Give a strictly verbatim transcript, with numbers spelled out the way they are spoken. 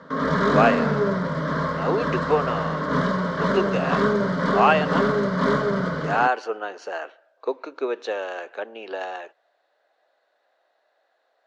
வாயா, நான் வீட்டுக்கு போனோம். கொக்குங்க வாயனா? யார் சொன்னாங்க சார் கொக்குக்கு வச்ச கண்ணியில்